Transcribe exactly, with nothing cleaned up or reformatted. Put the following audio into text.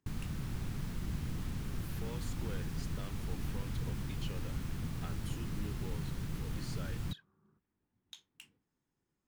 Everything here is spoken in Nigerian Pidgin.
Four squares stand for front of each other and two blue balls for each side.